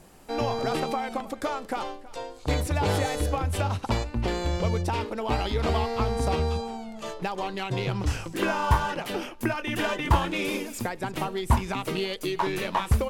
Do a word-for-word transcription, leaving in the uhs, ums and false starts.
No, Rastafari come for conquer. King Selassie I sponsor. When we talk, we don't want to hear about answer. Now on your name, blood, bloody, bloody money. Scribes and Pharisees are here, evil, they must study.